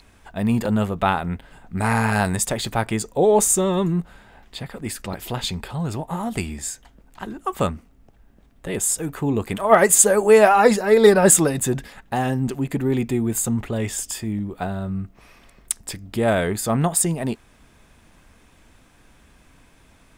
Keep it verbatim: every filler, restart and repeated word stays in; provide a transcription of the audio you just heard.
I need another baton. Man, this texture pack is awesome. Check out these like flashing colours. What are these? I love them. They are so cool looking. Alright, so we're alien isolated, and we could really do with some place to um, to go. So I'm not seeing any...